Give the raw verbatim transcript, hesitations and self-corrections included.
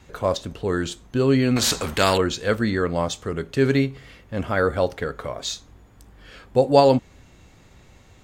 cost employers billions of dollars every year in lost productivity and higher healthcare costs. But while